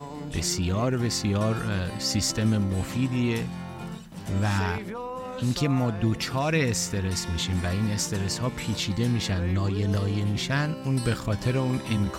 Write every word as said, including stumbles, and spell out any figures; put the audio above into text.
بسیار بسیار سیستم مفیدیه و اینکه ما دوچار استرس میشیم و این استرس ها پیچیده میشن، نایه نایه میشن، اون به خاطر اون